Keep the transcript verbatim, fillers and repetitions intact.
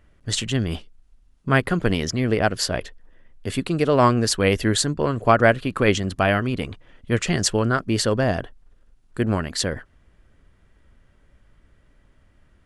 Mister Jimmy, my company is nearly out of sight. If you can get along this way through simple and quadratic equations by our meeting, your chance will not be so bad. Good morning, sir.